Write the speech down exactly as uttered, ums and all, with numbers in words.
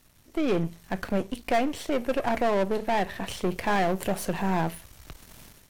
dyn ac mae ugain llyfr ar ôl i'r ferch allu cael dros yr haf.